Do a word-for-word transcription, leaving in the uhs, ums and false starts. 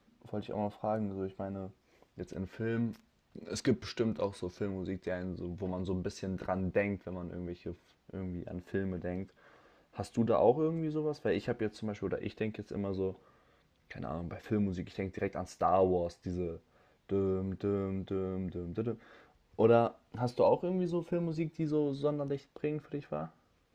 wollte ich auch mal fragen, so ich meine, jetzt in Filmen, es gibt bestimmt auch so Filmmusik, die einen so, wo man so ein bisschen dran denkt, wenn man irgendwelche irgendwie an Filme denkt. Hast du da auch irgendwie sowas? Weil ich habe jetzt zum Beispiel, oder ich denke jetzt immer so, keine Ahnung, bei Filmmusik, ich denke direkt an Star Wars, diese düm, düm, düm, düm, düm. Oder hast du auch irgendwie so Filmmusik, die so sonderlich prägend für dich war?